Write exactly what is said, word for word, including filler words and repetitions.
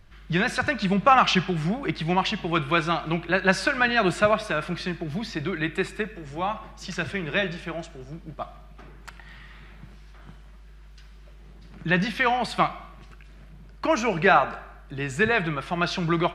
Il y en a certains qui ne vont pas marcher pour vous et qui vont marcher pour votre voisin. Donc la, la seule manière de savoir si ça va fonctionner pour vous, c'est de les tester pour voir si ça fait une réelle différence pour vous ou pas. La différence, enfin, quand je regarde les élèves de ma formation blogueur